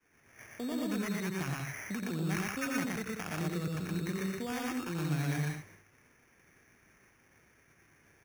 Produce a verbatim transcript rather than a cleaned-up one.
Un uomo di mezza età, di cui una mattina interpretava le doti intellettuali e umane.